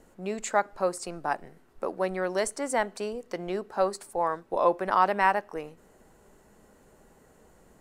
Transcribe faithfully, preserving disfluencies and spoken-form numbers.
New Truck Posting button. But when your list is empty, the new post form will open automatically.